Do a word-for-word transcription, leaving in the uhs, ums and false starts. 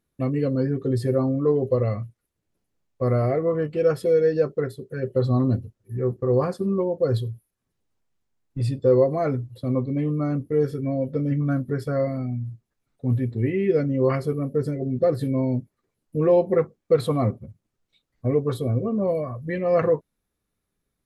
Una amiga me dijo que le hiciera un logo para, para algo que quiera hacer ella perso- eh, personalmente. Y yo, pero vas a hacer un logo para eso. Y si te va mal, o sea, no tenéis una empresa, no tenéis una empresa constituida, ni vas a hacer una empresa como tal, sino un logo pre- personal, pues, algo personal. Bueno, vino a dar rock.